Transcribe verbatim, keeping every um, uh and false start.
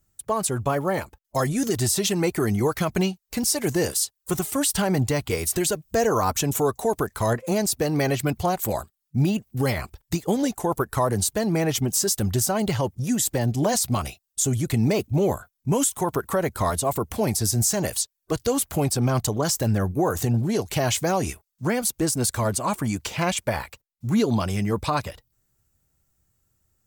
Sponsored by Ramp. Are you the decision maker in your company? Consider this. For the first time in decades, there's a better option for a corporate card and spend management platform. Meet Ramp, the only corporate card and spend management system designed to help you spend less money so you can make more. Most corporate credit cards offer points as incentives, but those points amount to less than their worth in real cash value. Ramp's business cards offer you cash back, real money in your pocket.